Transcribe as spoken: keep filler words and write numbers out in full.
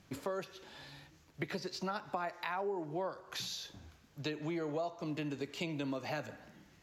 First, because it's not by our works that we are welcomed into the kingdom of heaven.